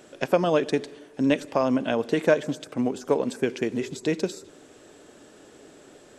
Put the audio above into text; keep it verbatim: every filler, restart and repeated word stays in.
If I am elected in the next Parliament, I will take actions to promote Scotland's fair trade nation status.